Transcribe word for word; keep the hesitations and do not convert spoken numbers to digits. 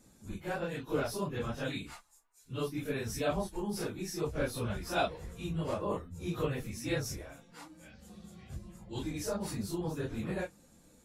Ubicada en el corazón de Machalí, nos diferenciamos por un servicio personalizado, innovador y con eficiencia. Utilizamos insumos de primera